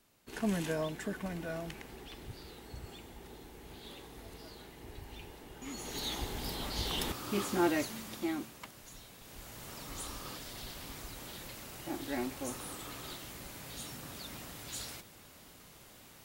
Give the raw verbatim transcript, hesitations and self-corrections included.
Coming down, trickling down. He's not a camp campground horse.